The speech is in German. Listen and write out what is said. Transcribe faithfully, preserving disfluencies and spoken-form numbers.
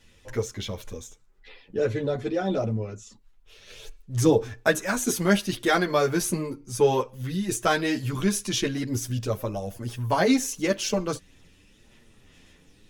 Podcast geschafft hast. Ja, vielen Dank für die Einladung, Moritz. So, als erstes möchte ich gerne mal wissen, so, wie ist deine juristische Lebensvita verlaufen? Ich weiß jetzt schon, dass